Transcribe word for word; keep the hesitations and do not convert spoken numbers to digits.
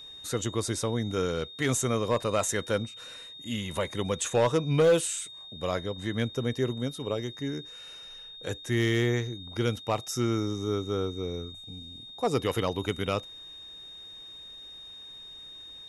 O Sérgio Conceição ainda pensa na derrota de há sete anos e vai querer uma desforra, mas o Braga, obviamente, também tem argumentos. O Braga que até grande parte, de, de, de, quase até ao final do campeonato,